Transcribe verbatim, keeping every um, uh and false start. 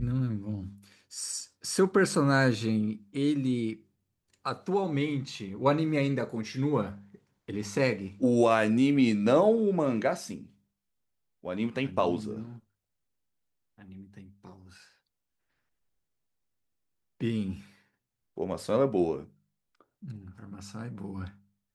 Não é bom. S- Seu personagem, ele atualmente, o anime ainda continua? Ele segue? O anime não, o mangá sim. O anime tá em Anime pausa. não. Anime tá em pausa. Bem, A informação ela é boa. hum, a informação é boa.